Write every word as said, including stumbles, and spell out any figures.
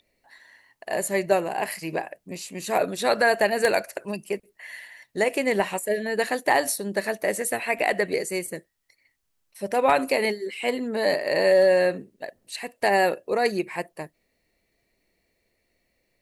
آه، صيدلة اخري بقى، مش مش ه- مش هقدر اتنازل اكتر من كده. لكن اللي حصل ان انا دخلت ألسن، دخلت اساسا حاجة ادبي اساسا. فطبعا كان الحلم آه، مش حتى قريب حتى.